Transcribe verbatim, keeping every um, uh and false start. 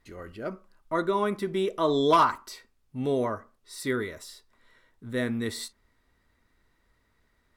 Georgia, are going to be a lot more serious than this.